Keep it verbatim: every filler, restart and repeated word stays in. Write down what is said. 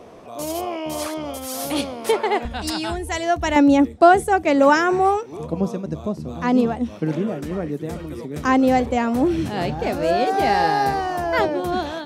Y un saludo para mi esposo, que lo amo. ¿Cómo se llama tu esposo? Aníbal. Pero dile, Aníbal, yo te amo. Aníbal, te amo. Ay, qué bella. Amor.